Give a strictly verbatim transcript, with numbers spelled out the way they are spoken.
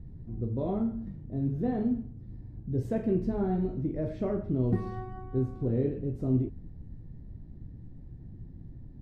the bar, and then the second time the F sharp note is played, it's on the